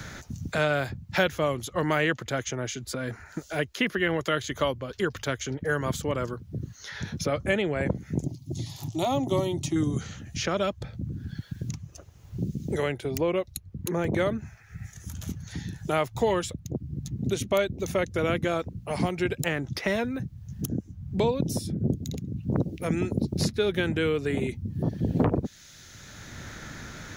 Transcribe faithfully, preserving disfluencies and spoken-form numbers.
uh, headphones, or my ear protection, I should say. I keep forgetting what they're actually called, but ear protection, earmuffs, whatever. So anyway, now I'm going to shut up. I'm going to load up my gun. Now, of course, despite the fact that I got one hundred ten bullets, I'm still going to do the